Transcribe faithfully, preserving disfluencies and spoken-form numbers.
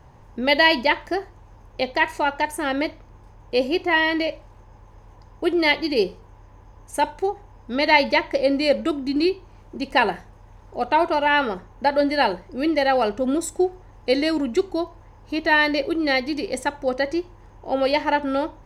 médaille jakka e quatre fois quatre cents mètres e hitande ujunnaje ɗiɗi sappo médaille jakka e nder dogdi ndi ndi kala o tawtorama ɗaɗodiral winde rawal to Moscou e lewru jukko hitande ujunnaje ɗiɗi e sappo tati omo yahratno